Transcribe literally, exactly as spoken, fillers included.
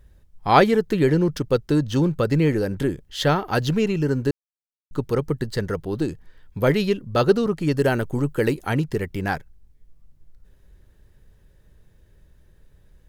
ஆயிரத்து எழுநூற்று பத்து ஜூன் பதினேழு அன்று ஷா அஜ்மீரிலிருந்து புறப்பட்டுச் சென்றபோது வழியில் பகதூருக்கு எதிரான குழுக்களை அணிதிரட்டினார்.